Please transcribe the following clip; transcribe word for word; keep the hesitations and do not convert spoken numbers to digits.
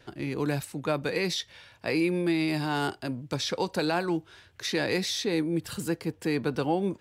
או להפוגה באש, האם בשעות הללו, כשהאש מתחזקת בדרום,